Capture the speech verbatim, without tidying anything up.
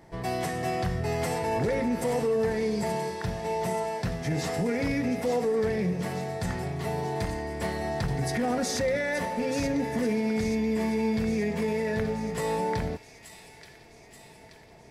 Waiting for the rain, just waiting for the rain. It's gonna set him free again.